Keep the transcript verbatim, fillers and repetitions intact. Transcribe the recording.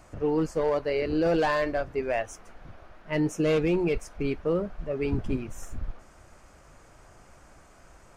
rules over the yellow land of the West, enslaving its people, the Winkies.